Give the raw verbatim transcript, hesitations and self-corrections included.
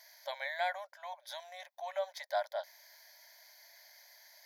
तमिळनाडूंत लोक जमनीर कोलम चितारतात.